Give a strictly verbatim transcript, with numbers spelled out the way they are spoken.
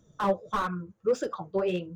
เอาความรู้สึกของตัวเอง